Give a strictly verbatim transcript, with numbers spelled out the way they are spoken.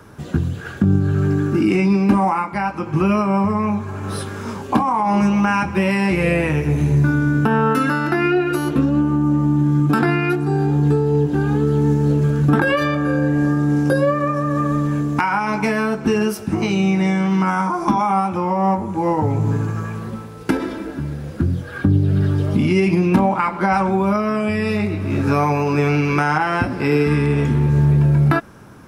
You know I've got the blues all in my bed. I got this pain in my heart, oh, oh. Yeah, you know I've got worries all in my head.